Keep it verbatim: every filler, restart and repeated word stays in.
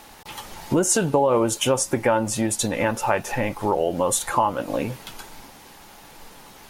Listed below is just the guns used in anti-tank role most commonly.